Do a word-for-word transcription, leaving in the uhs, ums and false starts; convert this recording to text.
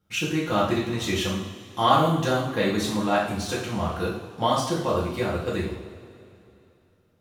വർഷത്തെ കാത്തിരിപ്പിന് ശേഷം ആറാം ഡാം കൈവശമുള്ള ഇൻസ്ട്രക്ടർമാർക്ക് മാസ്റ്റർ പദവിക്ക് അർഹതയും